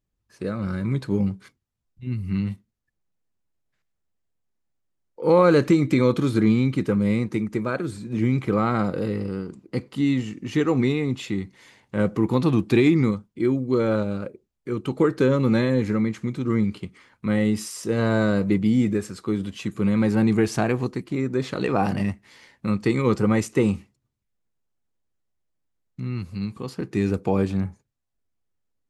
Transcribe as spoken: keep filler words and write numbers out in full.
Sei lá, é muito bom. Uhum. Olha, tem, tem outros drinks também, tem, tem vários drinks lá. É, é que g- geralmente, é, por conta do treino, eu, ah, eu tô cortando, né? Geralmente muito drink, mas ah, bebida, essas coisas do tipo, né? Mas no aniversário eu vou ter que deixar levar, né? Não tem outra, mas tem. Uhum, com certeza pode, né?